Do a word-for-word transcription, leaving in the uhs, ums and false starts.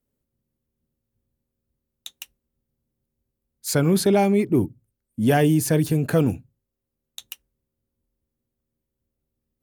Sanusi Lamiɗo ya yi sarkin Kano.